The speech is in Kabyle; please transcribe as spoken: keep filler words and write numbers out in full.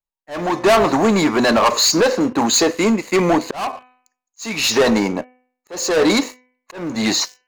Amuda d win yebnan ɣef snat n tewsatin timuta d tigejdanin, tasarit, tamedyezt.